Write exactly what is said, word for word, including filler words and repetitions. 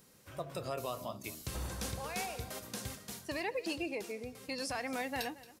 तब तक हर बात मानती है। सवेरा भी ठीक ही कहती थी, ये जो सारे मर्द है ना